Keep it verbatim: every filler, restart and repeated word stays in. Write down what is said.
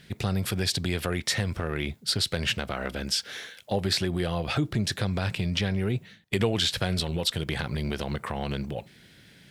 We're planning for this to be a very temporary suspension of our events. Obviously, we are hoping to come back in January. It all just depends on what's going to be happening with Omicron and what